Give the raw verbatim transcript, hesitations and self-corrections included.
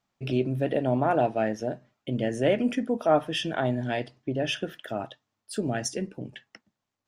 Angegeben wird er normalerweise in derselben typografischen Einheit wie der Schriftgrad, zumeist in Punkt.